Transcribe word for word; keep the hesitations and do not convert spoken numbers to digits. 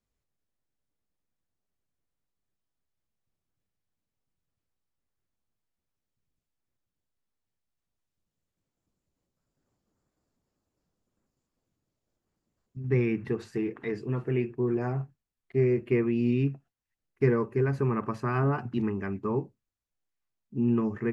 De hecho, sí, es una película que, que vi, creo que la semana pasada y me encantó. No